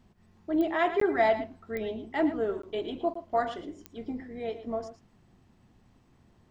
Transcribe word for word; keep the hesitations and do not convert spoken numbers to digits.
When you add your red, green, and blue in equal proportions, you can create the most